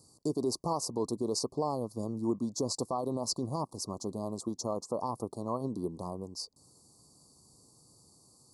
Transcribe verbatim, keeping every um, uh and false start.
If it is possible to get a supply of them, you would be justified in asking half as much again as we charge for African or Indian diamonds.